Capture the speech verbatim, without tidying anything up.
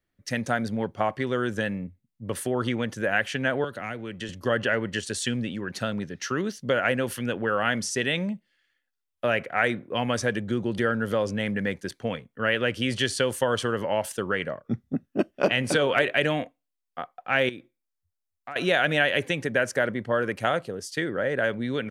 ten times more popular than before he went to the Action Network, I would just grudge. I would just assume that you were telling me the truth. But I know from that where I'm sitting, like I almost had to Google Darren Rovell's name to make this point, right? Like he's just so far sort of off the radar. And so I, I don't, I, I, yeah, I mean, I, I think that that's got to be part of the calculus too, right? I, we wouldn't